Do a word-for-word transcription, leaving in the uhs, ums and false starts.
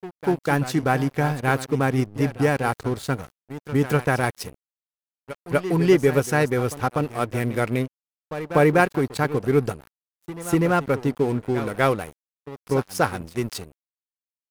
ऊ कान्छी बालिका राजकुमारी दिव्या राठौरसँग मित्रता राख्छिन् र उनले व्यवसाय व्यवस्थापन अध्ययन गर्ने परिवारको इच्छाको विरुद्धमा सिनेमाप्रतिको उनको लगाउलाई प्रोत्साहन दिन्छिन्।